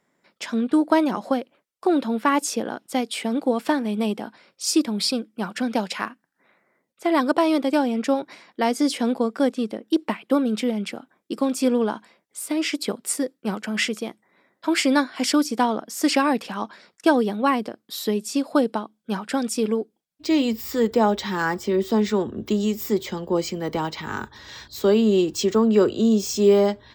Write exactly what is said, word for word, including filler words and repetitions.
成都观鸟会共同发起了在全国范围内的系统性鸟状调查。在两个半月的调研中，来自全国各地的一百多名志愿者一共记录了三十九次鸟撞事件，同时呢，还收集到了四十二条调研外的随机汇报鸟撞记录。这一次调查其实算是我们第一次全国性的调查，所以其中有一些